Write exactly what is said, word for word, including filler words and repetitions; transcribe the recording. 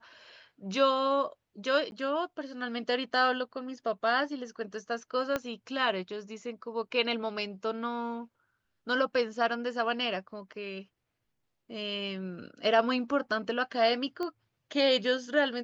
Yo, yo, yo personalmente ahorita hablo con mis papás y les cuento estas cosas y claro, ellos dicen como que en el momento no, no lo pensaron de esa manera, como que em, era muy importante lo académico, que ellos realmente